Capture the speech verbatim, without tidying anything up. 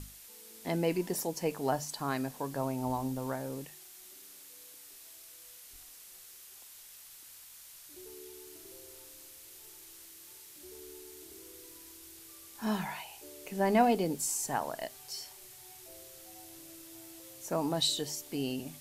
And maybe this will take less time if we're going along the road. Alright, because I know I didn't sell it. So it must just be